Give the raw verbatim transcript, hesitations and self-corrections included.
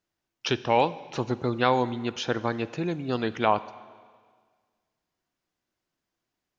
"Czy to, co wypełniało mi nieprzerwanie tyle minionych lat?"